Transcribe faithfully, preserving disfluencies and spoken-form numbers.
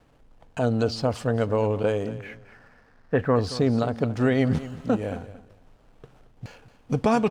and the suffering of old age. It will seem like a dream. Yeah. The Bible